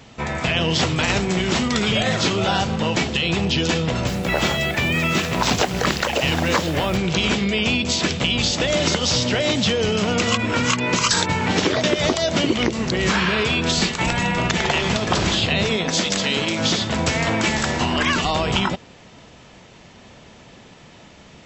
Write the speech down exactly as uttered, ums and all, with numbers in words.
There's a man who leads a life of danger. Everyone he meets, he stays a stranger. Every move he makes, every chance he takes.